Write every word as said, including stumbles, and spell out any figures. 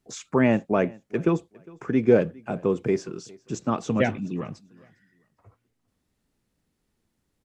sprint, like it feels pretty good at those paces, just not so much yeah. easy runs.